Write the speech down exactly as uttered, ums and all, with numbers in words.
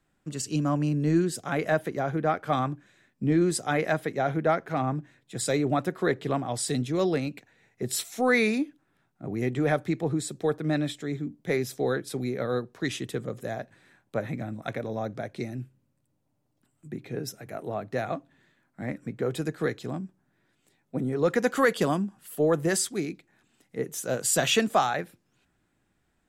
Just email me, newsif at yahoo dot com, newsif at yahoo dot com. Just say you want the curriculum. I'll send you a link. It's free. Uh, we do have people who support the ministry who pays for it, so we are appreciative of that. But hang on, I got to log back in because I got logged out. All right, let me go to the curriculum. When you look at the curriculum for this week, it's uh, session five.